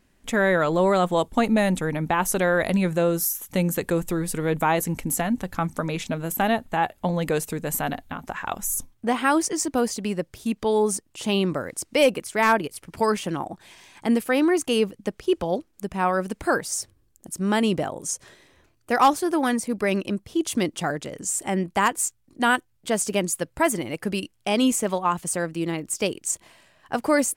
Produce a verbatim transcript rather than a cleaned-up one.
or a lower level appointment or an ambassador, any of those things that go through sort of advise and consent, the confirmation of the Senate, that only goes through the Senate, not the House. The House is supposed to be the people's chamber. It's big, it's rowdy, it's proportional. And the framers gave the people the power of the purse. That's money bills. They're also the ones who bring impeachment charges. And that's not just against the president. It could be any civil officer of the United States. Of course,